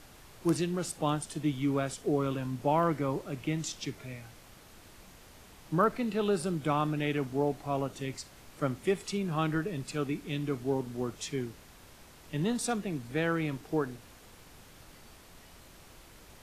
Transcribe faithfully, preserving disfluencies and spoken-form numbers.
was in response to the U S oil embargo against Japan. Mercantilism dominated world politics from fifteen hundred until the end of World War Two. And then something very important.